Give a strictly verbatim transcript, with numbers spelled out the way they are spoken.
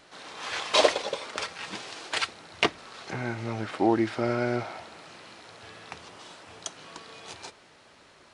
And another forty-five.